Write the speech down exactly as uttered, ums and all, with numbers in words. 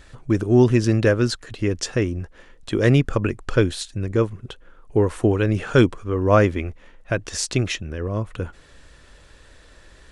with all his endeavours could he attain to any public post in the government, or afford any hope of arriving at distinction thereafter.